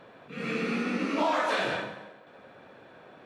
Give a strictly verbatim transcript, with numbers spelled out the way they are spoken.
Martin!